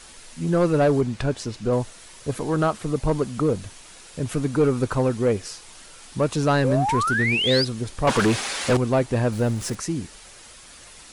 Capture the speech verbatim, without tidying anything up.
You know that I wouldn't touch this bill if it were not for the public good, and for the good of the colored race, much as I am interested in the heirs of this property and would like to have them succeed.